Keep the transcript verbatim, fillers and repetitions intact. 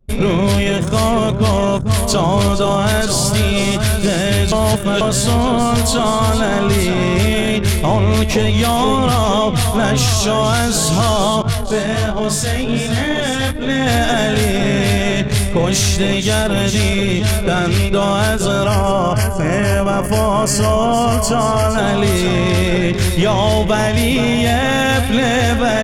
روی خاک و چاد و هستی خجافت سلطان علی آن که یارا نشت و اصحاب حسین ابن علی کشته گردی دند و از راه وفا سلطان علی یا ولی ابن